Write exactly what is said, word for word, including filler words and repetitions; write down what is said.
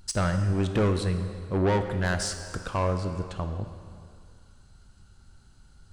Stein, who was dozing, awoke and asked the cause of the tumult.